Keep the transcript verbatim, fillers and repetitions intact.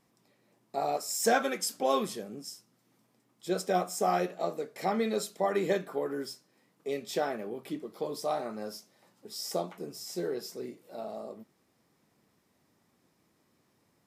uh, seven explosions just outside of the Communist Party headquarters in China. We'll keep a close eye on this. There's something seriously... Uh,